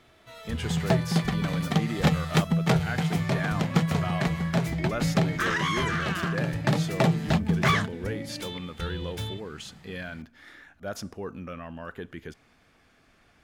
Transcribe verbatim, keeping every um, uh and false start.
interest rates, you know, in the media are up, but they're actually down about less than they were a year ago today. So you can get a jumbo rate still in the very low fours. And that's important in our market because